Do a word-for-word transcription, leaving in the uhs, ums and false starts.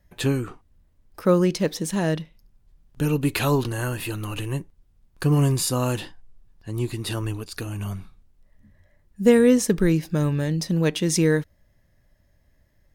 Two. Crowley tips his head. Bed'll be cold now if you're not in it. Come on inside, and you can tell me what's going on. There is a brief moment in which Azir